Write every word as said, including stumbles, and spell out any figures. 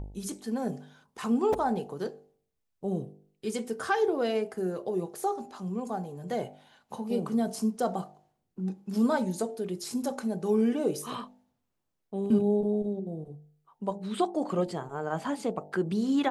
이집트는 박물관이 있거든? 어, 이집트 카이로에 그, 어, 역사 박물관이 있는데, 거기에 어, 그냥 진짜 막 무- 문화 유적들이 진짜 그냥 널려 있어. 헉, 응. 오, 막 무섭고 그러진 않아. 나 사실 막 그 미이랑